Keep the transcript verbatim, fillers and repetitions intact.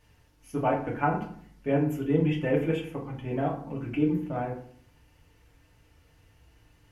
Soweit bekannt, werden zudem die Stellfläche für Container und ggf.